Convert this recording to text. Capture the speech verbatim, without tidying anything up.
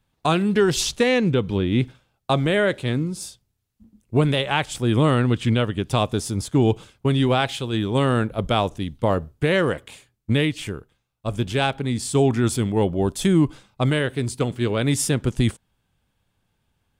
understandably, Americans, when they actually learn, which you never get taught this in school, when you actually learn about the barbaric nature of the Japanese soldiers in World War Two, Americans don't feel any sympathy.